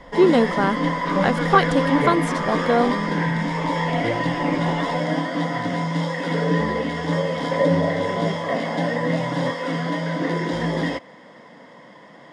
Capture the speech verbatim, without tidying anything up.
You know, Claire, I've quite taken a fancy to that girl.